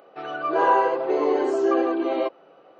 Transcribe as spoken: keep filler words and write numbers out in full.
Life is a game.